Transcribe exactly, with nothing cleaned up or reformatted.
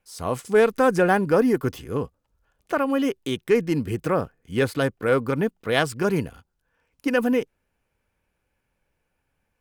software त जडान गरिएको थियो, तर मैले एकै दिनभित्र यसलाई प्रयोग गर्ने प्रयास गरिनँ किनभने